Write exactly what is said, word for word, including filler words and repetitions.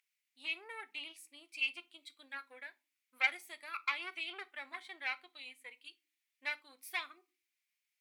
ఎన్నో డీల్స్ ని చేజెక్కించుకున్నా కూడా వరుసగా ఐదేళ్లు ప్రమోషన్ రాకపోయేసరికి నాకు ఉత్సాహం